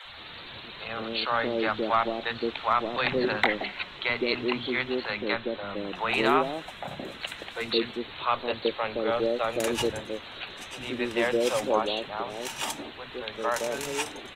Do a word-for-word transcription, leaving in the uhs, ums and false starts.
And we'll try to get flap this flap blade to get into here to get the blade off. But you just pop this front growth, so I'm going to leave it there to wash it out with the garden.